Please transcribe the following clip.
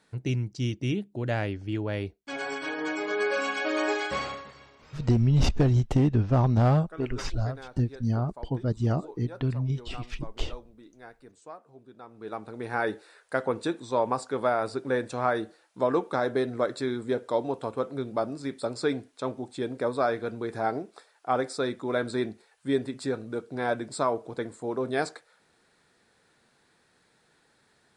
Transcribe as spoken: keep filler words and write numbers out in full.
Tin chi tiết của đài vê o a. Des municipalités de Varna, Beloslav, Devnya, Provadia et Dolny Chiflik. Nga kiểm soát hôm thứ Năm mười lăm tháng mười hai, các quan chức do Moscow dựng lên cho hay, vào lúc cả hai bên loại trừ việc có một thỏa thuận ngừng bắn dịp Giáng sinh trong cuộc chiến kéo dài gần mười tháng, Alexei Kulemzin, viên thị trưởng được Nga đứng sau của thành phố Donetsk,